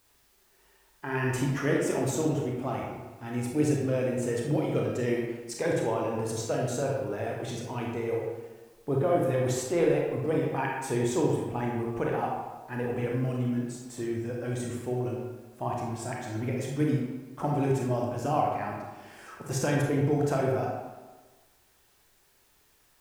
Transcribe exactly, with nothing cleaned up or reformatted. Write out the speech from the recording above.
And he creates it on Salisbury Plain. And his wizard Merlin says, what you've got to do is go to Ireland, there's a stone circle there, which is ideal. We'll go over there, we'll steal it, we'll bring it back to Salisbury Plain, we'll put it up, and it will be a monument to the, those who've fallen fighting the Saxons. And we get this really convoluted, rather bizarre account of the stones being brought over